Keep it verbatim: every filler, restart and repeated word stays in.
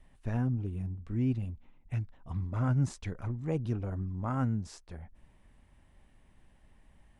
family and breeding, and a monster, a regular monster.